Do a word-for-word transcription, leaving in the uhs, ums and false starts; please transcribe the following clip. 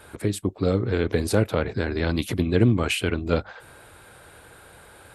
Facebook'la benzer tarihlerde, yani iki binlerin başlarında